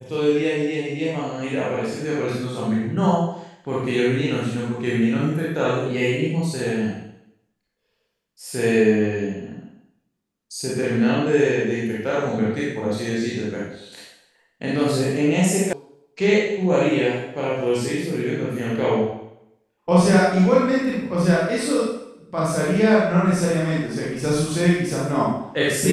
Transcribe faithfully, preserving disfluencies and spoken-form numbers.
Esto de diez y diez y diez van a ir apareciendo y apareciendo zombies. No porque ellos vinieron, sino porque vinieron los infectados y ahí mismo se, se, se terminaron de, de infectar o convertir, por así decirte, pues. Entonces, en ese caso, ¿qué tú harías para poder seguir sobreviviendo al fin y al cabo? O sea, igualmente, o sea, eso pasaría no necesariamente, o sea, quizás sucede, quizás no. Sí,